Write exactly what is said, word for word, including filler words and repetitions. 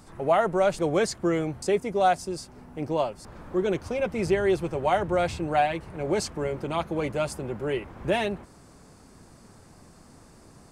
a wire brush, a whisk broom, safety glasses, and gloves. We're going to clean up these areas with a wire brush and rag and a whisk broom to knock away dust and debris. Then,